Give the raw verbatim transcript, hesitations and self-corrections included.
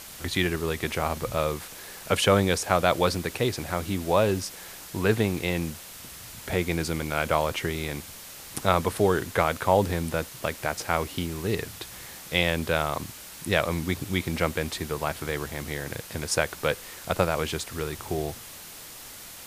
because you did a really good job of of showing us how that wasn't the case and how he was living in paganism and idolatry, and uh, before God called him, that like that's how he lived. And um, yeah, and we we can jump into the life of Abraham here in a, in a sec, but I thought that was just really cool.